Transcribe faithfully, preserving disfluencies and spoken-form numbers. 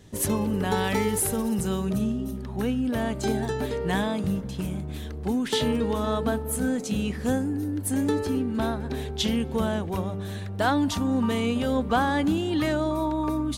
从那日送走你回了家那一天，不是我把自己恨自己骂，只怪我当初没有把你留